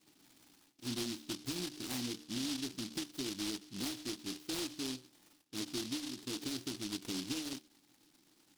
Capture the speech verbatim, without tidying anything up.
and then to paint on it many different pictures with brushes with salsa, like they do with percussive and the project,